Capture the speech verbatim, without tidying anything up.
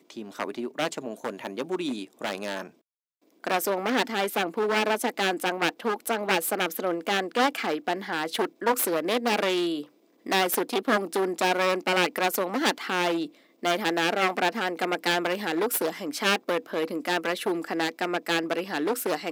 ทีมข่าววิทยุราชมงคลธัญบุรีรายงานกระทรวงมหาดไทยสั่งผู้ว่าราชการจังหวัดทุกจังหวัดสนับสนุนการแก้ไขปัญหาชุดลูกเสือเนตรนารีนายสุทธิพงษ์จุลเจริญปลัดกระทรวงมหาดไทยในฐานะรองประธานกรรมการบริหารลูกเสือแห่งชาติเปิดเผยถึงการประชุมคณะกรรมการบริหารลูกเสือแห่ง